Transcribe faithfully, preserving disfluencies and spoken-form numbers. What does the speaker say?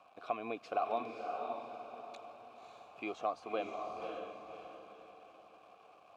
the coming weeks for that one, for your chance to win.